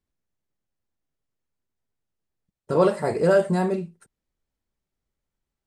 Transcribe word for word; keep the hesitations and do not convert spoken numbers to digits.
طب اقول لك حاجه، ايه رايك نعمل